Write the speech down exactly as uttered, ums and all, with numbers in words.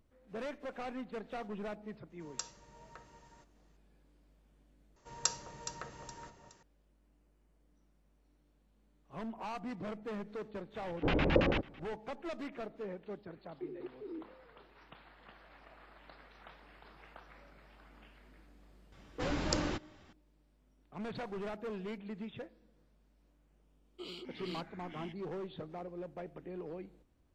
દરેક પ્રકારની ચર્ચા ગુજરાતની થતી હોય છે. हम आ भी भरते हैं तो चर्चा होती है, वो कत्ल भी करते हैं तो चर्चा भी नहीं होती. हमेशा गुजराते लीड लीधी है. પછી મહાત્મા ગાંધી હોય, સરદાર વલ્લભભાઈ પટેલ હોય,